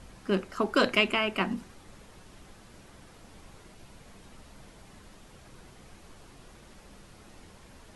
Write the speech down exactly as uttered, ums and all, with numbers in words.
เกิดเขาเกิดใกล้ๆกัน